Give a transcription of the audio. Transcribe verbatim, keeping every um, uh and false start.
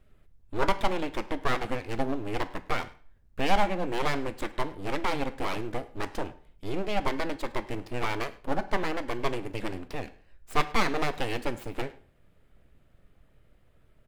முடக்கநிலை கட்டுப்பாடுகள் எதுவும் மீறப்பட்டால் பேரழிவு மேலாண்மை சட்டம் இரண்டாயிரத்தி ஐந்து மற்றும் இந்திய தண்டனை சட்டத்தின் கீழான பொருத்தமான தண்டனை விதிகளின் கீழ் சட்ட அமலாக்க ஏஜென்சிகள்